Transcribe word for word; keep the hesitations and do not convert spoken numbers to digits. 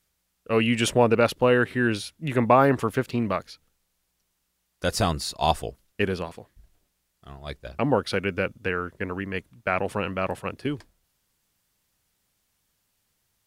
oh, you just want the best player? Here's you can buy him for fifteen bucks. That sounds awful. It is awful. I don't like that. I'm more excited that they're going to remake Battlefront and Battlefront two.